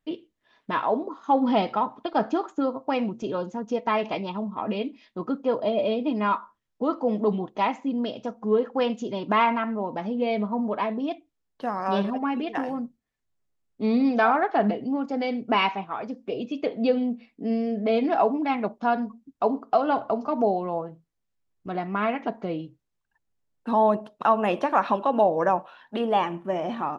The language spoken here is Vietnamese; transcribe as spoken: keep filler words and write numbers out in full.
ý. Mà ổng không hề có, tức là trước xưa có quen một chị rồi sau chia tay, cả nhà không hỏi đến, rồi cứ kêu ế ế này nọ, cuối cùng đùng một cái xin mẹ cho cưới. Quen chị này ba năm rồi, bà thấy ghê mà không một ai biết, Trời ơi, nhà ghê không ai biết vậy. luôn. Ừ, đó rất là đỉnh luôn, cho nên bà phải hỏi cho kỹ chứ tự dưng ừ, đến với ổng đang độc thân, ổng ổng lâu ổng có bồ rồi mà làm mai rất là kỳ. Thôi, ông này chắc là không có bồ đâu. Đi làm về họ